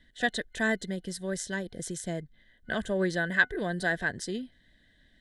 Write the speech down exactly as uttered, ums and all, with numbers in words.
Shattuck tried to make his voice light as he said, "Not always unhappy ones, I fancy."